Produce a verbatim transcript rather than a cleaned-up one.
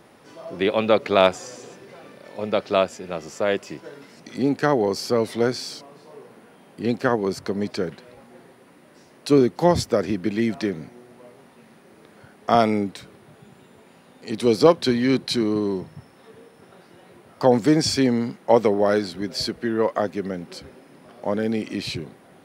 the underclass, underclass in our society. Yinka was selfless. Yinka was committed to the cause that he believed in. And it was up to you to convince him otherwise with superior argument on any issue.